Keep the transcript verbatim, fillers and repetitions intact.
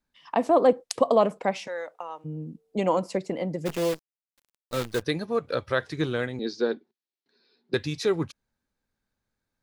I felt like put a lot of pressure, um, you know, on certain individuals. Uh, the thing about uh, practical learning is that the teacher would